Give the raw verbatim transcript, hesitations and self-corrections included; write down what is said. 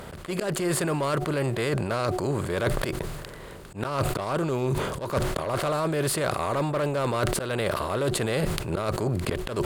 ఇక చేసిన మార్పులంటే నాకు విరక్తి. నా కారును ఒక తళతళా మెరిసే ఆడంబరంగా మార్చాలనే ఆలోచనే నాకు గిట్టదు.